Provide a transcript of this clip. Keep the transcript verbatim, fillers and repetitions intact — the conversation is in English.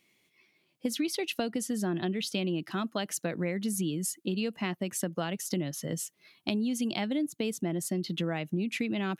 His research focuses on understanding a complex but rare disease, idiopathic subglottic stenosis, and using evidence-based medicine to derive new treatment